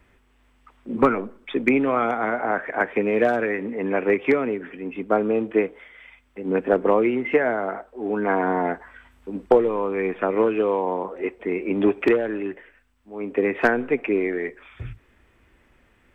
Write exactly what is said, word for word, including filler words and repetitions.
Bueno, vino a, a, a generar en, en la región y principalmente en nuestra provincia una un polo de desarrollo este, industrial muy interesante que